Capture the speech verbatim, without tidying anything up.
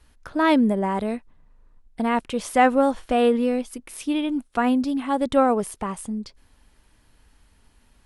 climbed the ladder, and after several failures succeeded in finding how the door was fastened.